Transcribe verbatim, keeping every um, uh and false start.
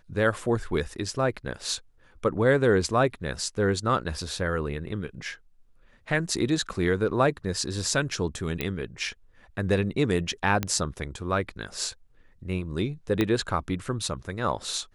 there forthwith is likeness. But where there is likeness, there is not necessarily an image. Hence it is clear that likeness is essential to an image, and that an image adds something to likeness, namely, that it is copied from something else.